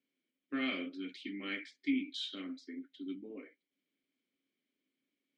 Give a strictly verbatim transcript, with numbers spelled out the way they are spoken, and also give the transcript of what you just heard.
proud that he might teach something to the boy.